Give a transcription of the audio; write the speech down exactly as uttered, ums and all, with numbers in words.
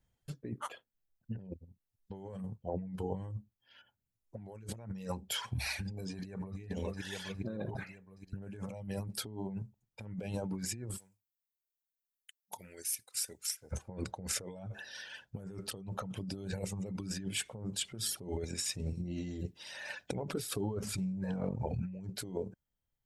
Perfeito. Hum, Boa, é um boa, um bom livramento. Mas iria blogueirinha, iria blogueirinha, blogueirinha, blogueirinha. Meu livramento também abusivo, como esse que você está falando com o celular, mas eu estou no campo dos relações abusivas com outras pessoas, assim, e tem uma pessoa, assim, né, muito